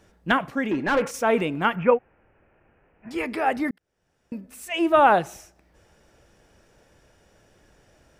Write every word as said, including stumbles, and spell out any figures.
Not pretty, not exciting, not joke. Yeah, God, you're save us.